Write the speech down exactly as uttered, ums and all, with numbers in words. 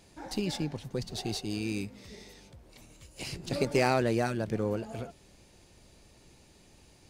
Sí, sí, por supuesto, sí, sí. Mucha gente habla y habla, pero... La...